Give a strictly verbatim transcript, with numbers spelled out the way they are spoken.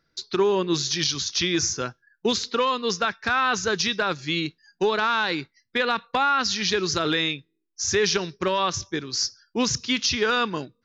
tronos de justiça, os tronos da casa de Davi. Orai pela paz de Jerusalém. Sejam prósperos os que te amam,